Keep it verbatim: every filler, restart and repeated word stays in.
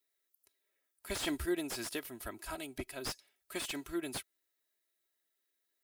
Christian prudence is different from cunning because Christian prudence